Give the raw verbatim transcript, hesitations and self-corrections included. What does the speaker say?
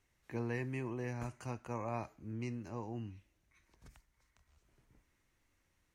Ka lehmeuh le hakha kar ah min a um.